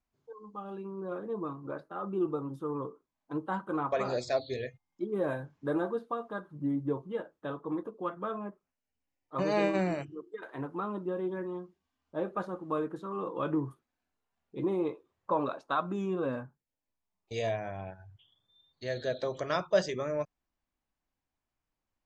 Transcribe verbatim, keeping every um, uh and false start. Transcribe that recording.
Yang paling nggak ini Bang, nggak stabil Bang di Solo. Entah kenapa. Paling nggak stabil ya. Iya, dan aku sepakat di Jogja Telkom itu kuat banget. Aku coba di Hmm. Jogja enak banget jaringannya. Tapi pas aku balik ke Solo, waduh, ini kok nggak stabil ya? Ya, ya gak tahu kenapa sih Bang.